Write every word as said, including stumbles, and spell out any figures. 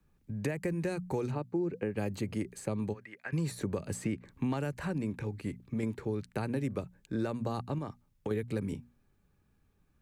ꯗꯦꯛꯀꯥꯟꯗ ꯀꯣꯜꯍꯥꯄꯨꯔ ꯔꯥꯖ꯭ꯌꯒꯤ ꯁꯝꯚꯥꯖꯤ ꯑꯅꯤꯁꯨꯕ ꯑꯁꯤ ꯃꯔꯥꯊꯥ ꯅꯤꯡꯊꯧꯒꯤ ꯃꯤꯡꯊꯣꯜ ꯇꯥꯟꯅꯔꯤꯕ ꯂꯝꯕꯥ ꯑꯃ ꯑꯣꯏꯔꯛꯂꯝꯃꯤ꯫